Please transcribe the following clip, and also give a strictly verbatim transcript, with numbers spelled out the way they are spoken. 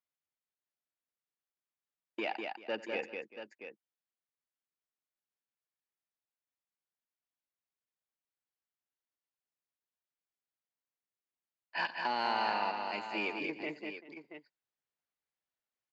Yeah, yeah, that's good, good, that's good. Ah, I see.